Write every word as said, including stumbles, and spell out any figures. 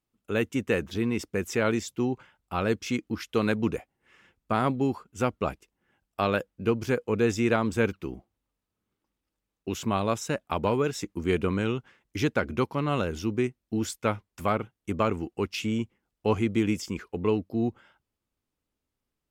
letité dřiny specialistů a lepší už to nebude. Pán Bůh zaplať, ale dobře odezírám z rtů. Usmála se a Bauer si uvědomil, že tak dokonalé zuby, ústa, tvar i barvu očí, ohyby lícních oblouků